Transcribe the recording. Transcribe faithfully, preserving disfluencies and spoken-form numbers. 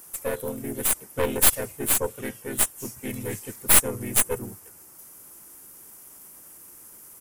that only well-established operators would be invited to service the route.